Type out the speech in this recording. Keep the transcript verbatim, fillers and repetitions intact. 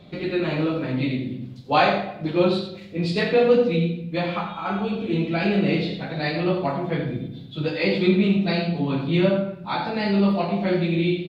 at an angle of ninety degree. Why? Because in step number three, we are going to incline an edge at an angle of forty-five degrees. So the edge will be inclined over here at an angle of forty-five degree.